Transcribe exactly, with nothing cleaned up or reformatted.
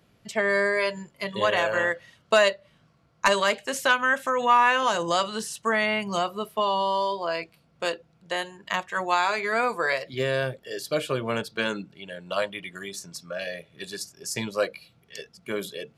her and, and yeah. whatever. But I like the summer for a while. I love the spring, love the fall. Like, but then after a while, you're over it. Yeah, especially when it's been, you know, ninety degrees since May. It just, it seems like it goes, it